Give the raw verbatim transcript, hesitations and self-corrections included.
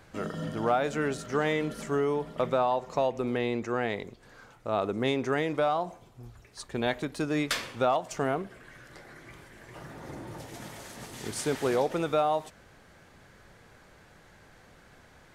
The riser is drained through a valve called the main drain. Uh, the main drain valve is connected to the valve trim. We simply open the valve.